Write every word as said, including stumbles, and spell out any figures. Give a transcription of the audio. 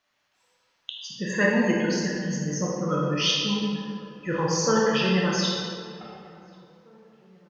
Cette famille est au service des empereurs de Chine durant cinq générations.